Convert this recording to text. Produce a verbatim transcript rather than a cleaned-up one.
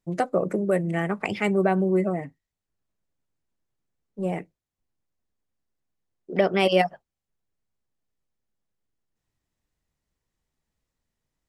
Tốc độ trung bình là nó khoảng hai mươi ba mươi thôi à. Dạ. Đợt này à,